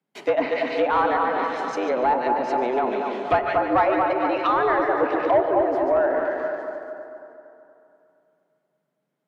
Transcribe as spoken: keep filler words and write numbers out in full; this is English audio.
The, the honor, see, you're laughing because some of you know me, but, but right, the, the honor is that we can open this word